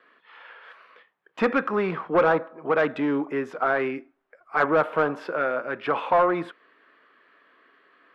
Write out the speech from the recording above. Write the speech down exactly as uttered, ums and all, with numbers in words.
Typically, what I what I do is I I reference uh, a Johari's